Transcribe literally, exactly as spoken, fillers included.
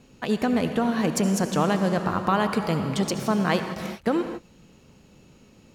而今日亦都係證實咗咧，佢嘅爸爸咧決定唔出席婚禮。咁